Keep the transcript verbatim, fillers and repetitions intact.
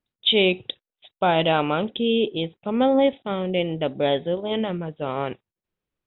Checked spider monkey is commonly found in the Brazilian Amazon.